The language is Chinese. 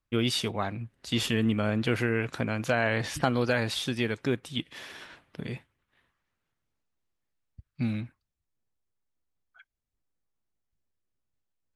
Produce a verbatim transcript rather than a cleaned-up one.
有一起玩，即使你们就是可能在散落在世界的各地。对，嗯